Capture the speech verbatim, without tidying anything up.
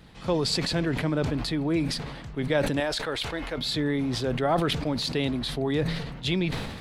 Cola six hundred coming up in two weeks. We've got the NASCAR Sprint Cup Series uh, drivers' point standings for you. Jimmy